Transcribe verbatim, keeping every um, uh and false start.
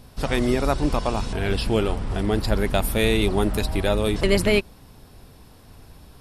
Que hay mierda punta pala en el suelo, hay manchas de café y guantes tirados. Y... Desde